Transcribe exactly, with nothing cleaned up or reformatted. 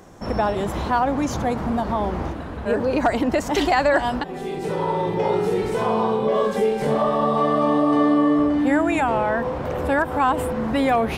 About is how do we strengthen the home? We are in this together. Here we are, clear across the ocean.